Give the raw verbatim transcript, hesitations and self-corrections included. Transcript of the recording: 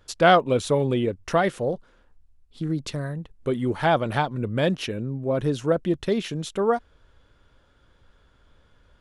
It's doubtless only a trifle," he returned, "but you haven't happened to mention what his reputation's to re-